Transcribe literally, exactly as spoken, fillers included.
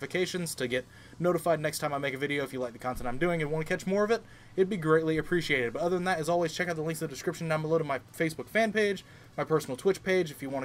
notifications to get notified next time I make a video. If you like the content I'm doing and want to catch more of it, it'd be greatly appreciated. But other than that, as always, check out the links in the description down below to my Facebook fan page, my personal Twitch page if you want to